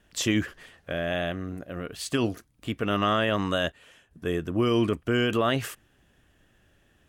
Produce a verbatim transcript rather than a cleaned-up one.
to um, still keeping an eye on the, the, the world of bird life.